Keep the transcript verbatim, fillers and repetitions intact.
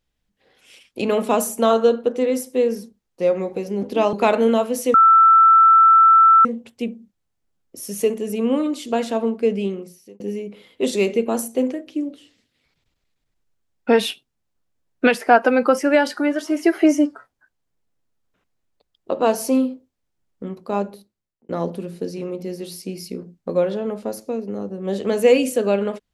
E não faço nada para ter esse peso. É o meu peso natural. A carne andava sempre, tipo, sessenta e muitos, baixava um bocadinho. sessenta e... Eu cheguei a ter quase setenta quilos. Pois. Mas de cá também conciliaste com o exercício físico. Opá, sim, um bocado. Na altura fazia muito exercício. Agora já não faço quase nada. Mas, mas é isso, agora não